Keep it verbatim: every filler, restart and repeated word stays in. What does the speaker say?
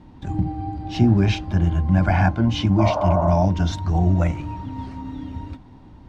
She wished that it had never happened. She wished that it would all just go away.